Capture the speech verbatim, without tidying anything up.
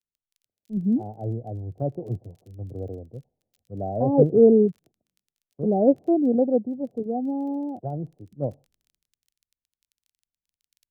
Ujú. a- al, al muchacho, uy, se me fue el nombre de repente, de la Ay, F, el, ¿eh? la Essen y el otro tipo se llama... Ramsey, no,